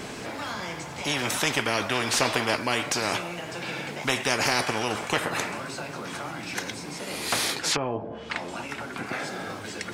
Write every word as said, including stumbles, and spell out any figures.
even think about doing something that might uh, make that happen a little quicker. So